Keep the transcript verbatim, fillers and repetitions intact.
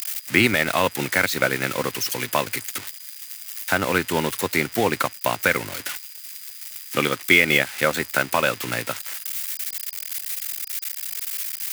Viimein Alpun kärsivällinen odotus oli palkittu. Hän oli tuonut kotiin puoli kappaa perunoita. Ne olivat pieniä ja osittain paleltuneita.